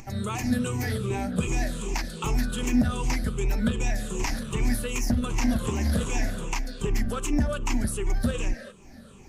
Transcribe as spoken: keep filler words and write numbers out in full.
I'm riding in the rain now, way back. I was dreaming all week up in a Maybach. They were saying so much, I feel like playback. They be watching how I do and say replay that.